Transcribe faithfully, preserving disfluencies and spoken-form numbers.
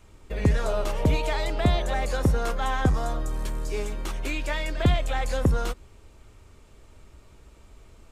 He came back like a survivor. Yeah, he came back like a survivor.